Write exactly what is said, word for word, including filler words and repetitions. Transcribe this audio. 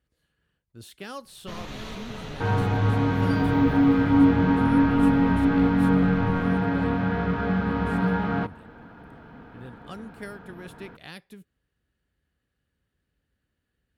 The scouts saw the huge in an uncharacteristic act of